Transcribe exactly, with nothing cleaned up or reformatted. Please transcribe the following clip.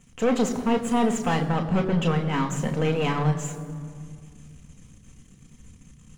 "George is quite satisfied about Popenjoy now," said Lady Alice.